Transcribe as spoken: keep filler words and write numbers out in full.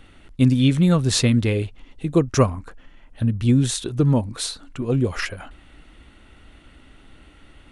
In the evening of the same day he got drunk and abused the monks to Alyosha.